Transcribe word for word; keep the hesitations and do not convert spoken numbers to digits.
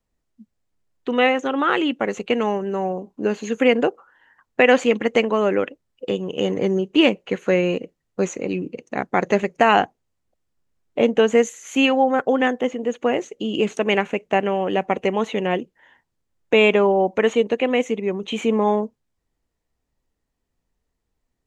Tú me ves normal y parece que no, no, no estoy sufriendo, pero siempre tengo dolor en, en, en mi pie, que fue pues el- la parte afectada. Entonces sí hubo una- un antes y un después y esto también afecta, ¿no?, la parte emocional, pero, pero siento que me sirvió muchísimo.